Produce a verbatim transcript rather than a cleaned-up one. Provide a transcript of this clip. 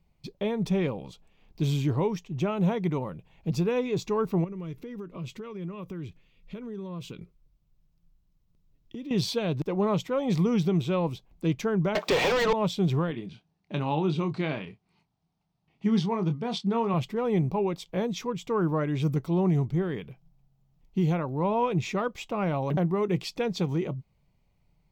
and Tales. This is your host, John Hagedorn, and today a story from one of my favorite Australian authors, Henry Lawson. It is said that when Australians lose themselves, they turn back to Henry Lawson's writings, and all is okay. He was one of the best-known Australian poets and short story writers of the colonial period. He had a raw and sharp style and wrote extensively about